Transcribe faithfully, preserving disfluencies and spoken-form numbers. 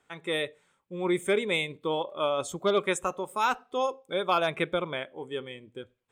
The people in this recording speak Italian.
anche un riferimento uh, su quello che è stato fatto, e vale anche per me ovviamente.